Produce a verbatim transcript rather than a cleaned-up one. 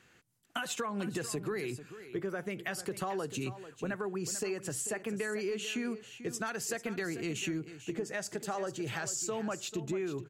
I strongly, I strongly disagree, disagree because I think because eschatology, I think eschatology, whenever we whenever say it's a secondary, it's a secondary issue, issue, it's not a secondary, not a secondary issue, issue because eschatology, eschatology has so much to do